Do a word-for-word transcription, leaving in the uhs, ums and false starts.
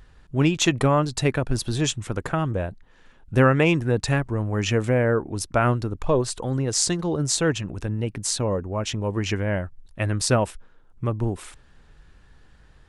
When each had gone to take up his position for the combat, there remained in the taproom where Javert was bound to the post only a single insurgent with a naked sword watching over Javert and himself, Mabeuf.